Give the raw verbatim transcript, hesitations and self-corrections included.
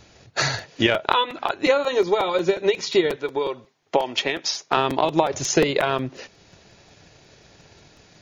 Yeah. Um, the other thing as well is that next year at the World Bomb Champs, um, I'd like to see um,